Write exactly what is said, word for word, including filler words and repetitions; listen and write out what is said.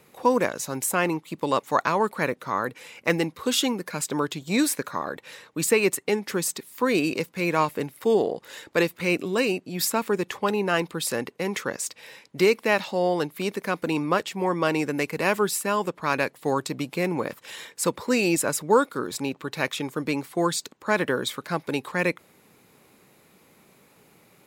quotas on signing people up for our credit card and then pushing the customer to use the card. We say it's interest-free if paid off in full, but if paid late, you suffer the twenty-nine percent interest. Dig that hole and feed the company much more money than they could ever sell the product for to begin with. So please, us workers need protection from being forced predators for company credit